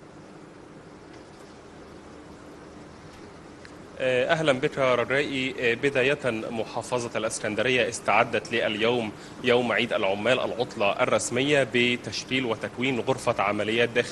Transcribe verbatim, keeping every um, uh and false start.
أهلا بك رجائي. بداية محافظة الإسكندرية استعدت لليوم يوم عيد العمال العطلة الرسمية بتشكيل وتكوين غرفة عمليات داخل